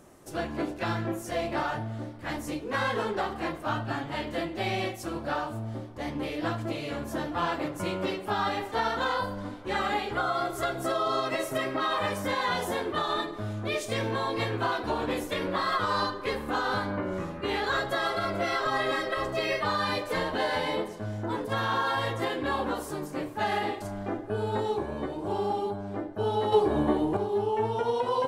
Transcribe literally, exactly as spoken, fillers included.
Ist wirklich ganz egal, kein Signal und auch kein Fahrplan hält den D-Zug auf. Denn die Lok, die unseren Wagen zieht, die pfeift darauf. Ja, in unserem Zug ist immer höchste Eisenbahn. Die Stimmung im Waggon ist immer abgefahren. Wir rattern und wir rollen durch die weite Welt und halten nur, was uns gefällt. Uh, uh, uh, uh, uh, uh.